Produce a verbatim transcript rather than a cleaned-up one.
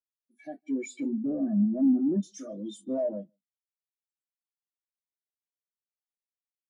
if Hector's stillborn, when the minstrel is blowing.